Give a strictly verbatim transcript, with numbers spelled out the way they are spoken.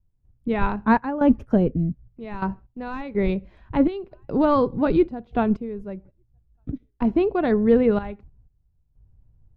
Yeah. I, I liked Clayton. Yeah. No, I agree. I think, well, what you touched on too is like, I think what I really liked